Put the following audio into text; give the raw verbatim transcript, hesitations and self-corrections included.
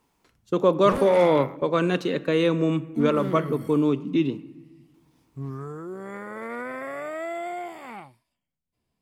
suko gorko o koko nati e kaye mum welo baɗɗo ponoji ɗiɗi